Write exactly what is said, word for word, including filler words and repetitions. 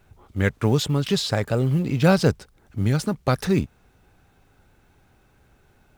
میٹروہس منٛز چھ سایکلن ہنٛد اجازت، مےٚ ٲس نہٕ پتہٕے۔